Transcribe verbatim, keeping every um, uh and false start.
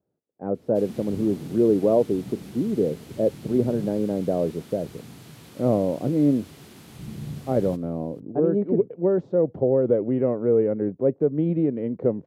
outside of someone who is really wealthy could do this at three hundred ninety-nine dollars a session? Oh, I mean, I don't know. We're, I mean, could, we're so poor that we don't really under... Like, the median income